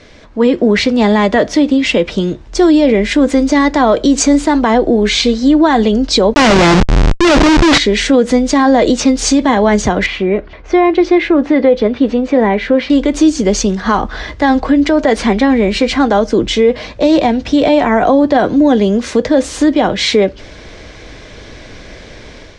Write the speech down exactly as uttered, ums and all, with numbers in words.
为五十年来的最低水平，就业人数增加到一千三百五十一万零九百人，月工作时数增加了一千七百万小时。虽然这些数字对整体经济来说是一个积极的信号，但昆州的残障人士倡导组织 A M P A R O 的莫林·福特斯表示，